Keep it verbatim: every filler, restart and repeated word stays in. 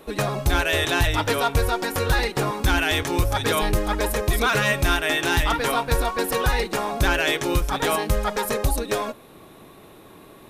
nara elai jo apesa pesa elai jo nara ebusu jo timara nara elai jo apesa pesa pesa elai jo nara ebusu jo apesa ebusu jo